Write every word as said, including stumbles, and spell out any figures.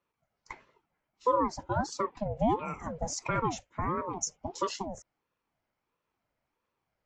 He was also convener of the Scottish Parliament's Petitions